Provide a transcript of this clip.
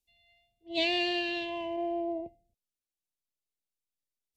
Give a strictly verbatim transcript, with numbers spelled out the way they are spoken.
Meow.